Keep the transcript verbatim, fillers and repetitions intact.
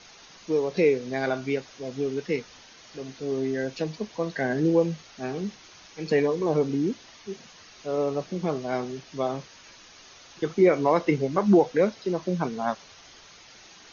vừa có thể ở nhà làm việc và vừa có thể đồng thời ờ, chăm sóc con cái luôn. Đấy, em thấy nó cũng là hợp lý. Ờ, nó không hẳn là, và nhiều khi là nó là tình huống bắt buộc nữa chứ nó không hẳn là